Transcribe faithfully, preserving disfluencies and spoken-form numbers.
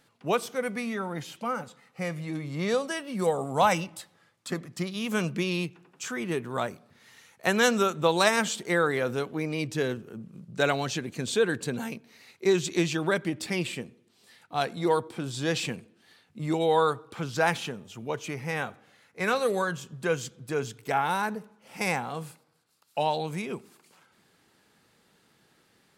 What's going to be your response? Have you yielded your right to, to even be treated right? And then the, the last area that we need to, that I want you to consider tonight is, is your reputation, uh, your position, your possessions, what you have. In other words, does, does God have all of you?